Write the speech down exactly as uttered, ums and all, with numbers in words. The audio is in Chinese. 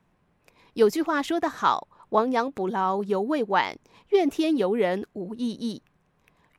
有句话说得好，亡羊补牢犹未晚，怨天尤人无意义。